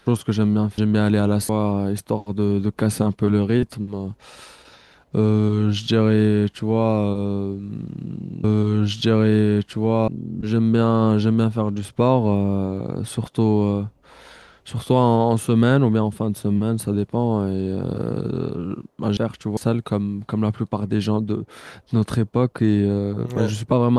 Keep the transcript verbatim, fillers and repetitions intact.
Chose que j'aime bien. J'aime bien aller à la soirée histoire de, de casser un peu le rythme. Euh, je dirais, tu vois, euh, euh, je dirais, tu vois, j'aime bien, j'aime bien faire du sport, euh, surtout, euh, surtout en, en semaine ou bien en fin de semaine, ça dépend. Et euh, bah, je gère, tu vois, salle comme, comme la plupart des gens de, de notre époque. Et euh, bah, Ouais. je suis pas vraiment